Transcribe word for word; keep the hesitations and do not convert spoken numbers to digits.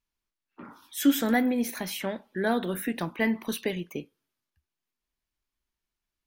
Sous son administration, l'ordre fut en pleine prospérité.